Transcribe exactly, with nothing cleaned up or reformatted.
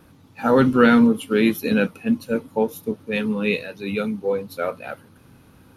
Howard Brown was raised in a Pentecostal family as a young boy in South Africa.